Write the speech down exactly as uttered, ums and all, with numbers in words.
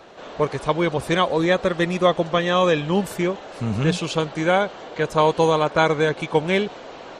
porque está muy emocionado. Hoy ha venido acompañado del nuncio uh-huh. de su santidad, que ha estado toda la tarde aquí con él.